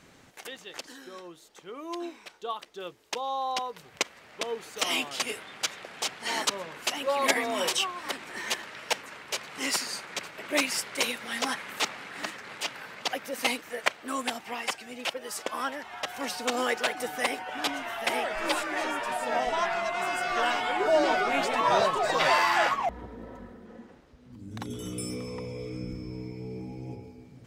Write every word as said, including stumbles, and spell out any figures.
Physics goes to Doctor Bob Boson. Thank you. Bravo. Thank Bravo. you very much. This is the greatest day of my life. I'd like to thank the Nobel Prize Committee for this honor. First of all, I'd like to thank... thank